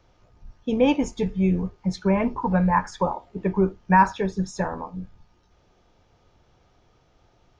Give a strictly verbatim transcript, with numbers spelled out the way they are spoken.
He made his debut as Grand Puba Maxwell with the group Masters of Ceremony.